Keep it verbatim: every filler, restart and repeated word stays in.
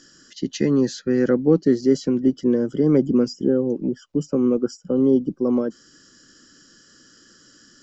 В течение своей работы здесь он длительное время демонстрировал искусство многосторонней дипломатии.